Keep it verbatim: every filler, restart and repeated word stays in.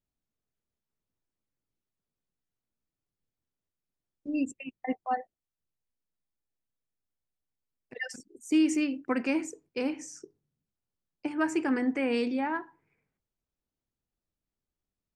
Sí, sí, tal cual. Pero s- sí, sí, porque es, es, es básicamente ella